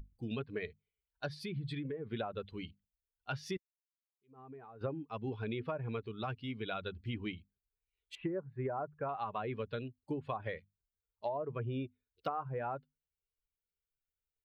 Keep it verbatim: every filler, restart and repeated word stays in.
हुकूमत में अस्सी हिजरी में विलादत हुई। अस्सी इमाम आज़म अबू हनीफा रहमतुल्लाह की विलादत भी हुई। शेख ज़ियाद का आबाई वतन कूफा है और वहीं ताहयात